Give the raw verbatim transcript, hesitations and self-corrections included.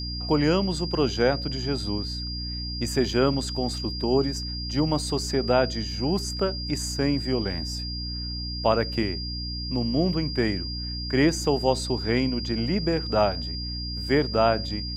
Acolhamos o projeto de Jesus e sejamos construtores de uma sociedade justa e sem violência, para que, no mundo inteiro, cresça o vosso reino de liberdade, verdade